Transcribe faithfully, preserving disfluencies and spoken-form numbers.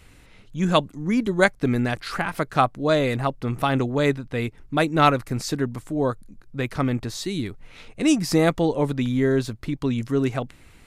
You helped redirect them in that traffic cop way and help them find a way that they might not have considered before they come in to see you. Any example over the years of people you've really helped